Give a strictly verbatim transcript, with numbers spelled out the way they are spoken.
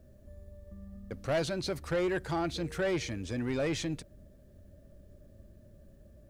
The presence of crater concentrations in relation to